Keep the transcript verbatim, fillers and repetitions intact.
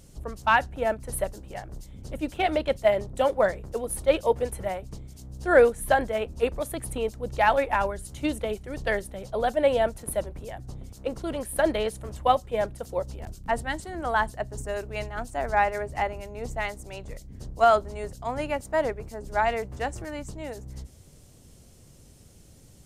from five p m to seven p m If you can't make it then, don't worry. It will stay open today through Sunday, April sixteenth, with gallery hours Tuesday through Thursday, eleven a m to seven p m, including Sundays from twelve p m to four p m As mentioned in the last episode, we announced that Rider was adding a new science major. Well, the news only gets better because Rider just released news